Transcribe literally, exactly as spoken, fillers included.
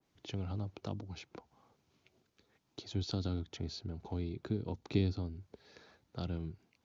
자격증을 하나 따보고 싶어. 기술사 자격증 있으면 거의 그 업계에선 나름